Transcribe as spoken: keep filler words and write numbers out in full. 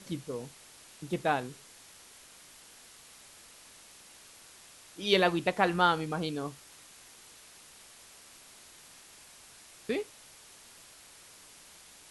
Quito. ¿Qué tal? Y el agüita calmada, me imagino. ¿Sí?